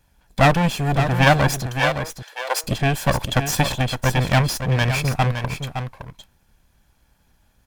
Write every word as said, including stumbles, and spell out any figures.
Dadurch würde gewährleistet werden, dass die Hilfe auch tatsächlich bei den ärmsten Menschen ankommt.